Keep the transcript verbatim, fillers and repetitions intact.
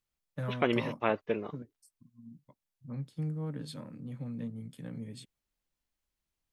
確かにミセス流行ってるな。ランキングあるじゃん。日本で人気なミュージック。